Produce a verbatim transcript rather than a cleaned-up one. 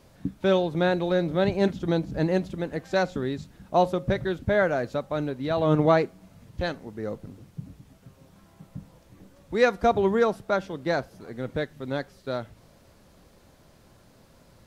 fiddles, mandolins, many instruments and instrument accessories. Also Picker's Paradise up under the yellow and white tent will be open. We have a couple of real special guests that are going to pick for the next uh,